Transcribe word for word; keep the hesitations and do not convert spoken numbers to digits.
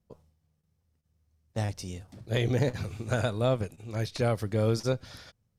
Back to you. Amen. I love it. Nice job, Fregosa.